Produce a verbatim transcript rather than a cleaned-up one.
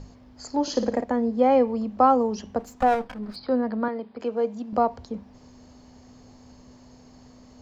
слушай братан я его ебало уже подставил как бы все нормально переводи бабки